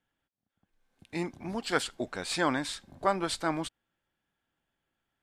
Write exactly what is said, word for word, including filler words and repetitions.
En muchas ocasiones, cuando estamos